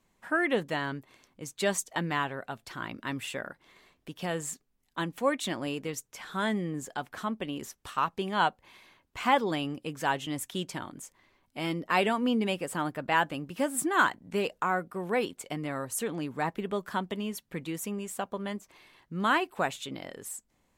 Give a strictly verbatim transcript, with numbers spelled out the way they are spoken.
herd of them is just a matter of time, I'm sure, because unfortunately, there's tons of companies popping up peddling exogenous ketones. And I don't mean to make it sound like a bad thing, because it's not. They are great, and there are certainly reputable companies producing these supplements. My question is,